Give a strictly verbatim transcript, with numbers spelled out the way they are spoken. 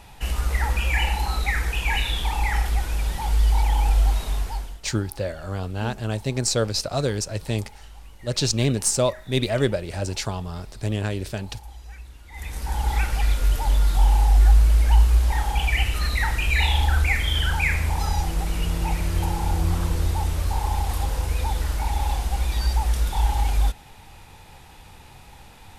truth there around that. And I think in service to others, I think let's just name it. So maybe everybody has a trauma, depending on how you defend.